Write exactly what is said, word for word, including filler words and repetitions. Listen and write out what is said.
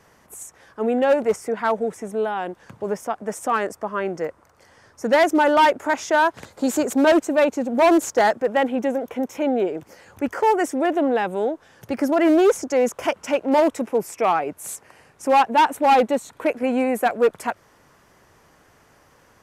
And we know this through how horses learn, or the, the science behind it. So there's my light pressure. You see it's motivated one step, but then he doesn't continue. We call this rhythm level because what he needs to do is take multiple strides. So I, that's why I just quickly use that whip tap.